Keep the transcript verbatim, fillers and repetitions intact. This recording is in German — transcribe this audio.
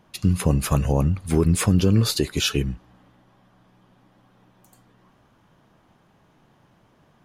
Die Geschichten von Van Horn wurden von John Lustig geschrieben.